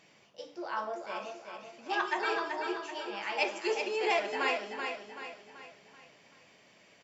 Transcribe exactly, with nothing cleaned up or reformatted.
eh two hours eh and it's not a moving train eh I I I swear to god